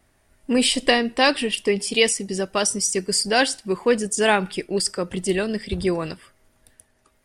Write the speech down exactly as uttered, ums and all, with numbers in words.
Мы считаем также, что интересы безопасности государств выходят за рамки узко определенных регионов.